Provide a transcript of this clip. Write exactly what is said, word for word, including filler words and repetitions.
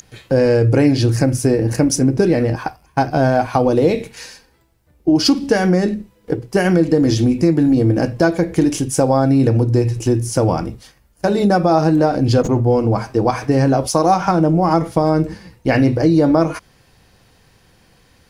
برينج الخمسة خمسة متر يعني حواليك. وشو بتعمل؟ بتعمل دمج مئتين بالمئة من اتاكك كل ثلاث ثواني لمدة ثلاث ثواني. خلينا بقى هلا نجربهم وحده وحده. هلا بصراحة انا مو عارفان يعني باي مرحلة